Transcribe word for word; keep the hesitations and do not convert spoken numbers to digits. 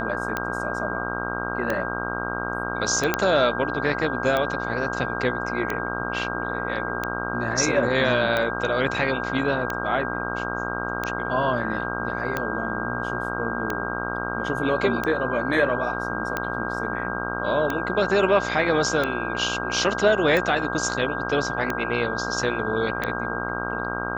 لغايه ستة الساعه سبعة كده يعني. بس انت برضو كده كده بتضيع وقتك في حاجات هتفهم كده بكتير يعني، مش يعني بس ان نهائية هي انت لو قريت حاجه مفيده هتبقى عادي يعني، مش مش مشكله. اه يعني دي حقيقة والله. يعني انا بشوف برضو، بشوف اللي هو طب ما ممكن تقرا بقى، نقرا بقى احسن، نثقف نفسنا يعني. اه ممكن بقى تقرا بقى في حاجه مثلا، مش مش شرط بقى روايات، عادي قصص خيال، ممكن تقرا في حاجه دينيه مثلا، السيره النبويه، الحاجات دي ممكن برضه.